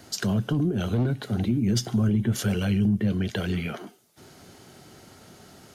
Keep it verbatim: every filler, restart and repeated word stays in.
Das Datum erinnert an die erstmalige Verleihung der Medaille.